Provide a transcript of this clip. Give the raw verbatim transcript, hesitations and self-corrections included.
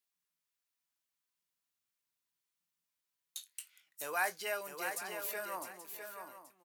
Ẹ̀wà jẹ́ oúnjẹ tí mo fẹ́ràn